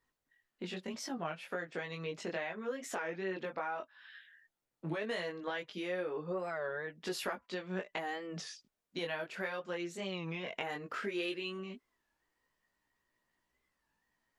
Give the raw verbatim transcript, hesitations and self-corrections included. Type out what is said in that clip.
Deidre, thanks so much for joining me today. I'm really excited about women like you who are disruptive and, you know, trailblazing and creating